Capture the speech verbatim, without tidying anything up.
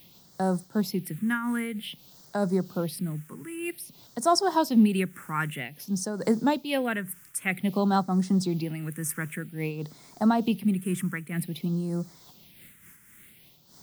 of pursuits of knowledge, of your personal beliefs. It's also a house of media projects. And so it might be a lot of technical malfunctions you're dealing with this retrograde. It might be communication breakdowns between you